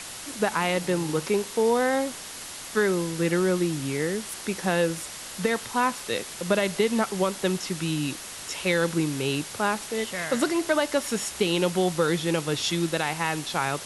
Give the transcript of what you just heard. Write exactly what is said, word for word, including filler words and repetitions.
that I had been looking for for literally years because they're plastic, but I did not want them to be terribly made plastic. Sure. I was looking for like a sustainable version of a shoe that I had in childhood.